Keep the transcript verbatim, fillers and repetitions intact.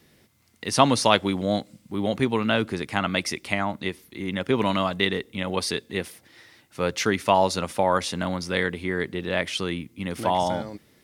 it's almost like we want we want people to know because it kind of makes it count. If you know people don't know I did it, you know, what's it if if a tree falls in a forest and no one's there to hear it? Did it actually you know fall?